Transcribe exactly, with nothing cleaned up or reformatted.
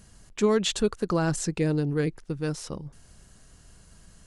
George took the glass again and raked the vessel.